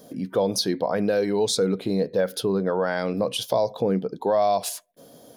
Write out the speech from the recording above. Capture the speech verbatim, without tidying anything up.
you've gone to, but I know you're also looking at dev tooling around not just Filecoin, but the graph,